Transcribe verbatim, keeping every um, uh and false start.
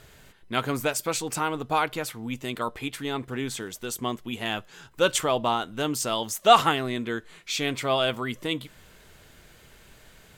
Now comes that special time of the podcast where we thank our Patreon producers. This month we have the Trellbot themselves, the Highlander, Chantrell Every. Thank you.